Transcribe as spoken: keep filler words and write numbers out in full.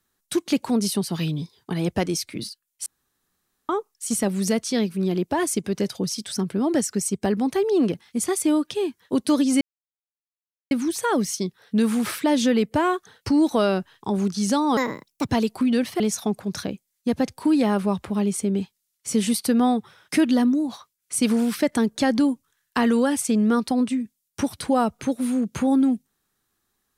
toutes les conditions sont réunies. Voilà, il n'y a pas d'excuses. Si ça vous attire et que vous n'y allez pas, c'est peut-être aussi tout simplement parce que c'est pas le bon timing. Et ça, c'est OK. Autorisez-vous ça aussi. Ne vous flagellez pas pour, euh, en vous disant euh, « t'as pas les couilles de le faire, aller se rencontrer ». Il n'y a pas de couilles à avoir pour aller s'aimer. C'est justement que de l'amour. C'est vous vous faites un cadeau. Aloha, c'est une main tendue. Pour toi, pour vous, pour nous.